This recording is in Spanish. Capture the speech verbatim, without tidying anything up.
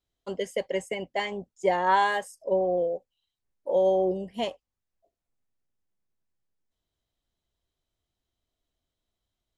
donde se presentan jazz o, o un género.